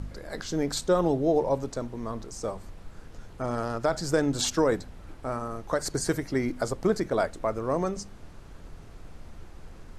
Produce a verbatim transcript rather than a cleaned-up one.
actually an external wall of the Temple Mount itself. Uh, that is then destroyed, uh, quite specifically as a political act by the Romans.